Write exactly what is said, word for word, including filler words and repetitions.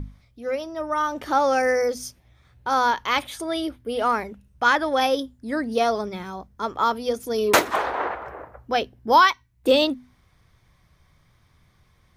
You're in the wrong colors. Uh, actually, we aren't. By the way, you're yellow now. I'm obviously... Wait, what? Didn't...